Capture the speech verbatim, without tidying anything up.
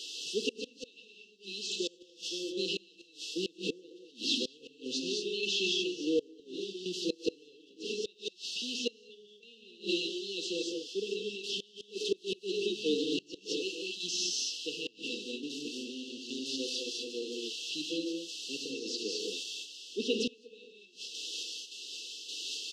Look at the piece where, where we have we have world peace, right? There's no nation in the world, no conflict in the world. Take that peace and harmony, so if we don't want to conflict with other people, we need to take peace to happen. Then we can have conflicts with other people. That's how this goes. We can talk about